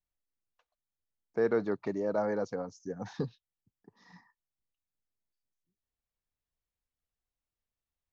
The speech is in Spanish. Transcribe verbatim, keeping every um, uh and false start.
pero yo quería ir a ver a Sebastián.